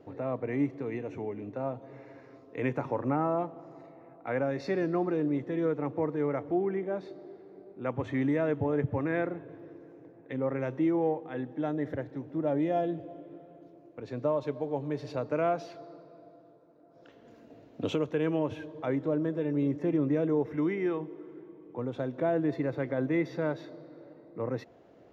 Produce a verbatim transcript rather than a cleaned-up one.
como estaba previsto y era su voluntad en esta jornada. Agradecer en nombre del Ministerio de Transporte y Obras Públicas la posibilidad de poder exponer en lo relativo al plan de infraestructura vial presentado hace pocos meses atrás. Nosotros tenemos habitualmente en el Ministerio un diálogo fluido con los alcaldes y las alcaldesas, los